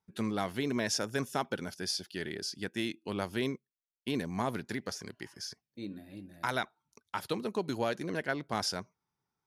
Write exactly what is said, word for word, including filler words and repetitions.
τον Λαβίν μέσα δεν θα έπαιρνε αυτές τις ευκαιρίες. Γιατί ο Λαβίν είναι μαύρη τρύπα στην επίθεση. Είναι, είναι. Αλλά αυτό με τον Κόμπι Γουάιτ είναι μια καλή πάσα.